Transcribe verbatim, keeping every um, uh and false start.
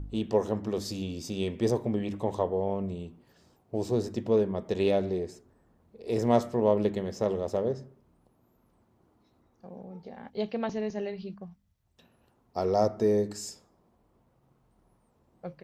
Y por ejemplo, si, si empiezo a convivir con jabón y uso ese tipo de materiales, es más probable que me salga, ¿sabes? Oh, ya. ¿Y a qué más eres alérgico? A látex, Ok.